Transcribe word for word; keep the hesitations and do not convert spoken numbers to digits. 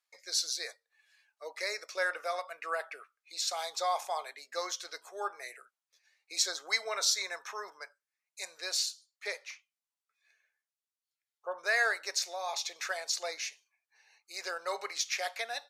this is it. Okay, the player development director, he signs off on it. He goes to the coordinator. He says, we want to see an improvement in this pitch. From there, it gets lost in translation. Either nobody's checking it,